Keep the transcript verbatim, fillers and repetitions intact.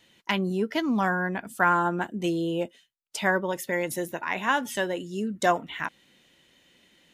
And you can learn from the terrible experiences that I have so that you don't have.